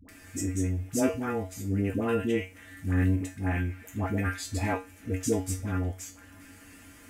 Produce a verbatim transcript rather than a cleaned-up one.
using load panel and renewable energy, and um, might be asked to help with water panel